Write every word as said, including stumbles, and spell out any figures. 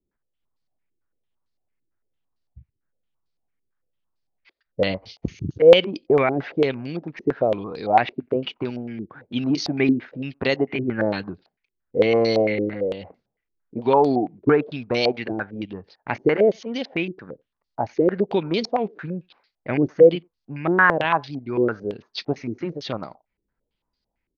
É, série eu acho que é muito o que você falou, eu acho que tem que ter um início, meio e fim pré-determinado. É, igual o Breaking Bad da vida. A série é sem defeito, velho. A série do começo ao fim é uma série maravilhosa, tipo assim, sensacional.